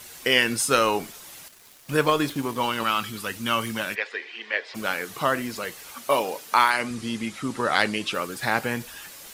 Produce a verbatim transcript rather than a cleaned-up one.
And so they have all these people going around. He was like, no, he met, I guess like, he met some guy at the party. He's like, oh, I'm D B Cooper. I made sure all this happened.